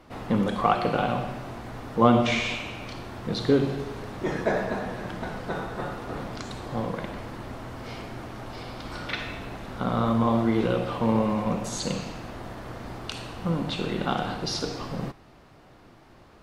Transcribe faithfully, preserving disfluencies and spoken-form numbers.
him the crocodile. Lunch is good. All right. Um, I'll read a poem. Let's see. I want to read uh, this poem.